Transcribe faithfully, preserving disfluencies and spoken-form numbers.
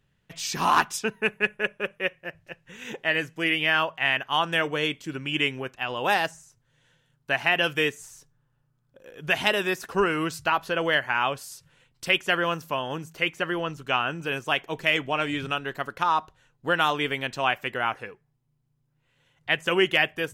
shot and is bleeding out. And on their way to the meeting with L O S, the head of this the head of this crew stops at a warehouse, takes everyone's phones, takes everyone's guns, and is like, okay, one of you is an undercover cop. We're not leaving until I figure out who. And so we get this